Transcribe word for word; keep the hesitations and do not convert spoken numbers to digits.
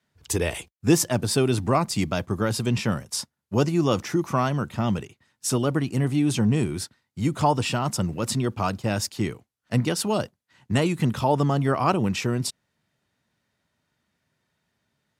today. This episode is brought to you by Progressive Insurance. Whether you love true crime or comedy, celebrity interviews or news, you call the shots on what's in your podcast queue. And guess what? Now you can call them on your auto insurance.